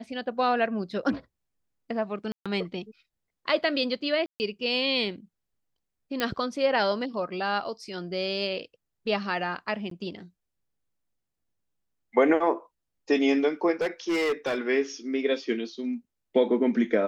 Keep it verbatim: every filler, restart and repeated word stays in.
así no te puedo hablar mucho, desafortunadamente. Ay, también yo te iba a decir que si no has considerado mejor la opción de viajar a Argentina. Bueno, teniendo en cuenta que tal vez migración es un poco complicado,